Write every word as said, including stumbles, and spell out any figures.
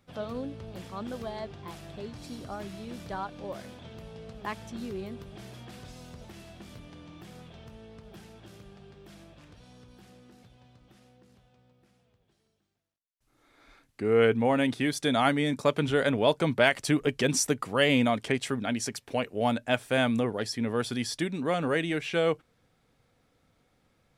phone, and on the web at k t r u dot org. Back to you, Ian. Good morning, Houston. I'm Ian Kleppinger, and welcome back to Against the Grain on K T R U ninety-six point one F M, the Rice University student-run radio show.